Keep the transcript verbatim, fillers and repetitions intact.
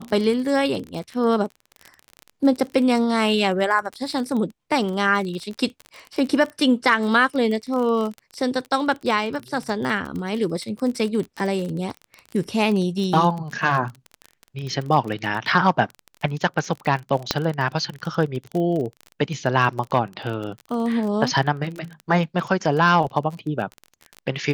ไปเรื่อยๆอย่างเงี้ยเธอแบบมันจะเป็นยังไงอ่ะเวลาแบบถ้าฉันสมมติแต่งงานอย่างงี้ฉันคิดฉันคิดแบบจริงจังมากเลยนะเธอฉันจะต้องแบบย้ายแบบศาสนาไหมหรือว่าฉันควรจะหยุดอะไรอย่างเงี้ยอยู่แค่นี้ดีต้องค่ะนี่ฉันบอกเลยนะถ้าเอาแบบอันนี้จากประสบการณ์ตรงฉันเลยนะเพราะฉันก็เคยมีผู้เป็นอิสลามมาก่อนเธอเออเหรอแต่ฉันน่ะไม่ไม่ไม่ไม่ค่อยจะเล่าเพราะบางทีแบบเป็นฟี